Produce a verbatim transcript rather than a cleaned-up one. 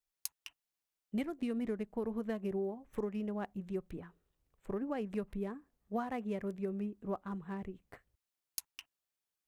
Nĩ rũthiomi rũrĩkũ rũhũthagĩrwo bũrũri-inĩ wa Ethiopia? Bũrũri wa Ethiopia waragia rũthiomi rwa Amharic.